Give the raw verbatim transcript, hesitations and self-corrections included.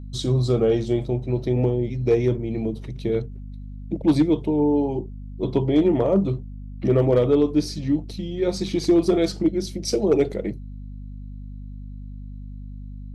Senhor dos Anéis, ou então que não tem uma ideia mínima do que, que é. Inclusive, eu tô, eu tô bem animado. Minha namorada, ela decidiu que ia assistir Senhor dos Anéis comigo esse fim de semana, cara.